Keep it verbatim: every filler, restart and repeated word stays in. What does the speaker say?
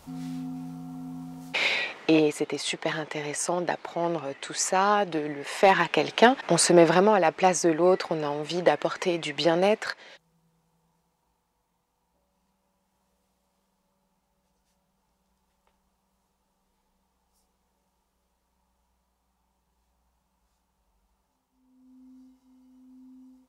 Et c'était super intéressant d'apprendre tout ça, de le faire à quelqu'un. On se met vraiment à la place de l'autre, on a envie d'apporter du bien-être.